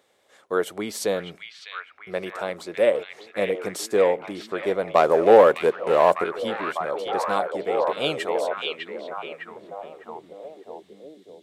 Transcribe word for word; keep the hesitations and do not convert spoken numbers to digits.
Whereas we sin many times a day, and it can still be forgiven by the Lord, that the author of Hebrews knows. He does not give aid to angels.